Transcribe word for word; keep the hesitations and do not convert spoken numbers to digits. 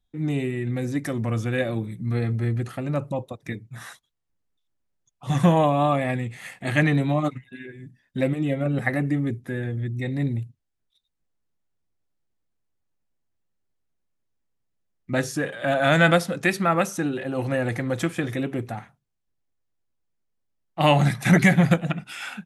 ابني المزيكا البرازيلية قوي ب... ب... بتخلينا تنطط كده. اه اه يعني اغاني نيمار، آه، لامين يامال، الحاجات دي بت... بتجنني. بس آه، انا بسمع، تسمع بس ال- الاغنية لكن ما تشوفش الكليب بتاعها. اه الترجمة.